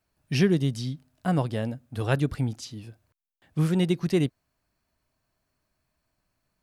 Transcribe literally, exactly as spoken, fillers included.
Je le dédie à Morgane de Radio Primitive. Vous venez d'écouter les